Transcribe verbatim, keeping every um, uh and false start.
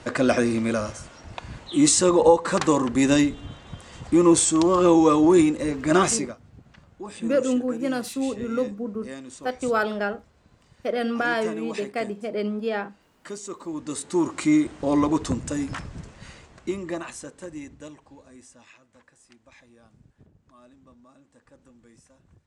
ka laxday himiladaas isaga oo ka doorbiday inuu suuqa waaweyn ee ganacsiga bedungu dina suudi lobbudu tati walngal heden mbaawi de kadi heden jiya kasokow dastuurkii oo lagu tuntay in ganacsatadii dalku ay saaxada ka sii baxayaan maalinba maalinta ka dambaysa